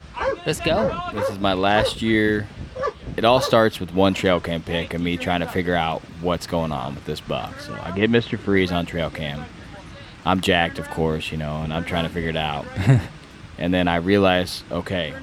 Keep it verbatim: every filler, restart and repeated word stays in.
Let's go. This is my last year. It all starts with one trail cam pick and me trying to figure out what's going on with this buck. So I get Mister Freeze on trail cam. I'm jacked, of course, you know, and I'm trying to figure it out. And then I realize, okay,